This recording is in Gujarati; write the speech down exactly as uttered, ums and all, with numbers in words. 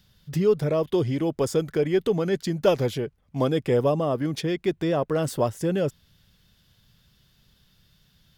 ધિયો ધરાવતો હીરો પસંદ કરીએ તો મને ચિંતા થશે. મને કહેવામાં આવ્યું છે કે તે આપણા સ્વાસ્થ્યને અસર